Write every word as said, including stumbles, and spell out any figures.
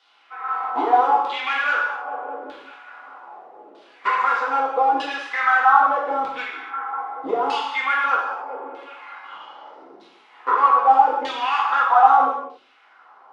यहाँ की मेहनत प्रोफेशनल कॉन्फ्रेंस के मैदान में काम की, यहाँ की मेहनत रोजगार के मौके फराहम